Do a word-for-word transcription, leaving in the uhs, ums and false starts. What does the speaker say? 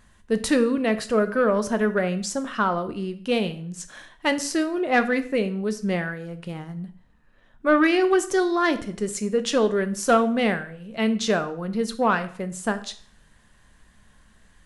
The two next-door girls had arranged some Hallow Eve games, and soon everything was merry again. Maria was delighted to see the children so merry, and Joe and his wife in such